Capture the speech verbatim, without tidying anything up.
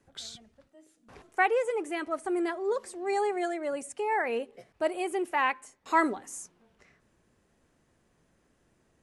Okay, I'm gonna put this. Freddie is an example of something that looks really, really, really scary, but is in fact harmless.